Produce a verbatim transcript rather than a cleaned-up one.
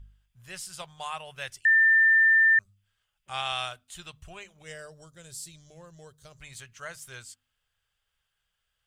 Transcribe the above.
this is a model that's uh, to the point where we're going to see more and more companies address this.